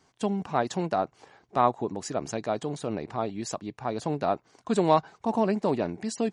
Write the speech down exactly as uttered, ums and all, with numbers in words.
宗派衝突，包括穆斯林世界中遜尼派與什葉派嘅衝突。佢仲話各國領導人必須